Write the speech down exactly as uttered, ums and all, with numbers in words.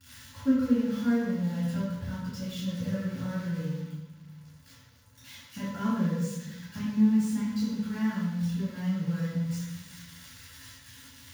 Quickly and hardly then I felt the palpitation of every artery. At others, I nearly sank to the ground through languor